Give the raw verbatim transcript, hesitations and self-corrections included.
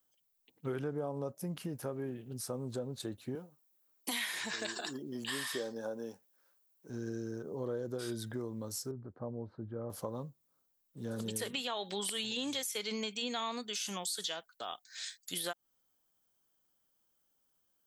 Öyle bir anlattın ki tabii insanın canı çekiyor. Ee, ilginç yani hani e, oraya da özgü olması, tam o sıcağı falan. Yani tabii ya, o buzu yiyince serinlediğin anı düşün, o sıcakta. Güzel.